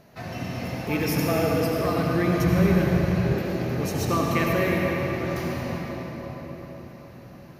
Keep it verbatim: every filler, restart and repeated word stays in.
Either suppose this product green tomato, what's the stop cafe?